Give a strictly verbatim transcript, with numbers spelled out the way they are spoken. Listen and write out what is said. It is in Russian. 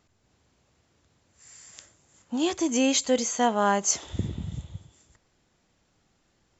нет идей что рисовать